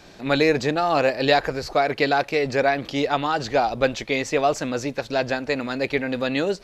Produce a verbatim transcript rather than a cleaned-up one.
मलेर जिना और लियाकत स्क्वायर के इलाके जराइम की आमाजगाह बन चुके हैं। इस हवाले से मजीद तफसीलात जानते हैं नुमाइंदा के ट्वेंटी वन न्यूज़